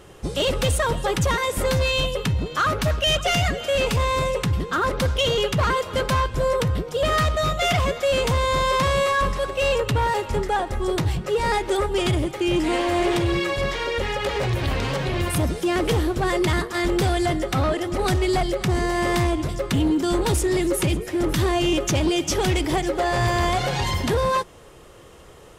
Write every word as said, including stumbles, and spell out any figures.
एक सौ पचास में आपकी जयंती है, आपकी बात बापू यादों में रहती है, आपकी बात बापू यादों में रहती है। सत्याग्रह वाला आंदोलन और मौन ललकार, हिंदू मुस्लिम सिख भाई चले छोड़ घर बार।